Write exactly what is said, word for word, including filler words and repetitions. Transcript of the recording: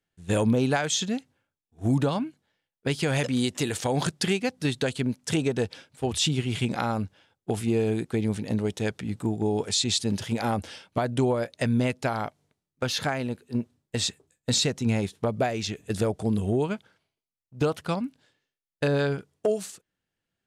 wel meeluisterde. Hoe dan? Weet je, heb je je telefoon getriggerd? Dus dat je hem triggerde, bijvoorbeeld Siri ging aan... of je, ik weet niet of je een Android hebt, je Google Assistant ging aan... waardoor een Meta waarschijnlijk een, een setting heeft... waarbij ze het wel konden horen. Dat kan. Uh, of